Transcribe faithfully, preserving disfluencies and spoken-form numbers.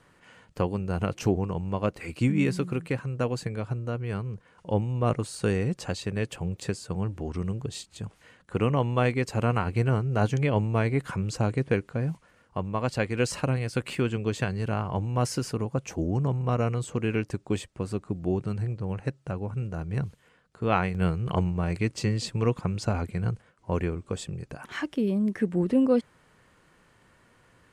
더군다나 좋은 엄마가 되기 위해서 음. 그렇게 한다고 생각한다면 엄마로서의 자신의 정체성을 모르는 것이죠. 그런 엄마에게 자란 아기는 나중에 엄마에게 감사하게 될까요? 엄마가 자기를 사랑해서 키워준 것이 아니라 엄마 스스로가 좋은 엄마라는 소리를 듣고 싶어서 그 모든 행동을 했다고 한다면 그 아이는 엄마에게 진심으로 감사하기는 어려울 것입니다. 하긴 그 모든 것이